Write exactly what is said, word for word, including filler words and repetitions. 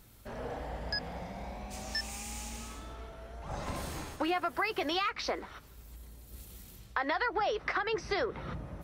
We have a break in the action. Another wave coming soon.